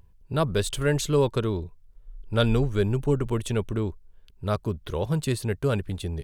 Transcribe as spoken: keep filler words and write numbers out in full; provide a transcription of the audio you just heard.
నా బెస్ట్ ఫ్రెండ్స్లో ఒకరు నన్ను వెన్నుపోటు పొడిచినప్పుడు నాకు ద్రోహం చేసినట్టు అనిపించింది.